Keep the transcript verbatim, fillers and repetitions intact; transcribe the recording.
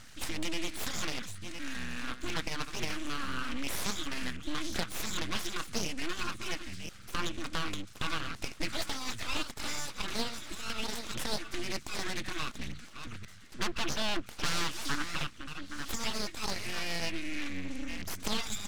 questa generazione, quella che alla fine è una missione, una vocazione, quasi una fede, no? Alla fine stanno portando avanti. E questo tra l'altro è un concetto di lettura americana. Non penso che